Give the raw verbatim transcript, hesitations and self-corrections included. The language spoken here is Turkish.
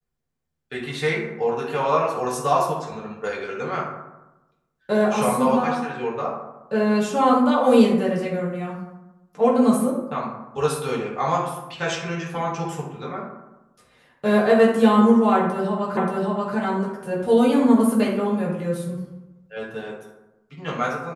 Peki şey oradaki havalar nasıl? Orası daha soğuk sanırım buraya göre değil mi? Ee, Şu anda hava kaç aslında derece orada? e, şu anda on yedi derece görünüyor. Orada nasıl? Tamam. Burası da öyle. Ama birkaç gün önce falan çok soğuktu değil mi? Ee, evet, yağmur vardı, hava kardı, hava karanlıktı. Polonya'nın havası belli olmuyor biliyorsun. Evet evet. Bilmiyorum ben zaten